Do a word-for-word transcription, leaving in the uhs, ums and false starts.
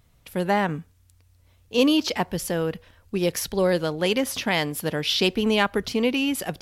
for them. In each episode, we explore the latest trends that are shaping the opportunities of